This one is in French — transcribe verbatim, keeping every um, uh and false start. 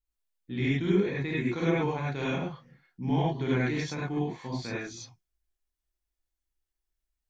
Les deux étaient des collaborateurs, membres de la Gestapo française.